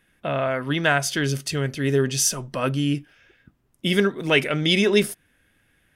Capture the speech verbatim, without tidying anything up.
uh, remasters of two and three. They were just so buggy. Even like immediately